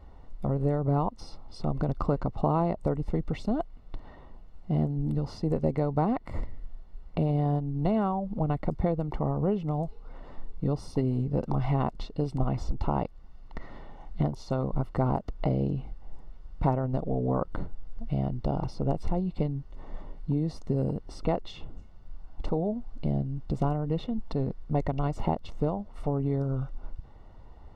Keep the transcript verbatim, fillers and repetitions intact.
or thereabouts. So I'm going to click apply at thirty-three percent, and you'll see that they go back. And now when I compare them to our original, you'll see that my hatch is nice and tight. And so I've got a pattern that will work. And uh, so that's how you can use the sketch tool in Designer Edition to make a nice hatch fill for your